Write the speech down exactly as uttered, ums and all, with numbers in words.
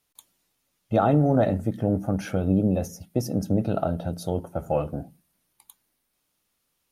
Die Einwohnerentwicklung von Schwerin lässt sich bis ins Mittelalter zurückverfolgen.